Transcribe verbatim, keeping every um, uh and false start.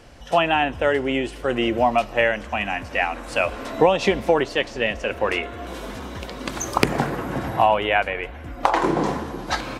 twenty-nine and thirty we used for the warm-up pair, and twenty-nine's down. So we're only shooting forty-six today instead of forty-eight. Oh yeah, baby.